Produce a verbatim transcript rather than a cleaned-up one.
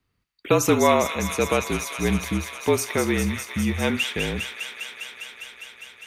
Plausawa and Zabattis went to Boscawen, New Hampshire.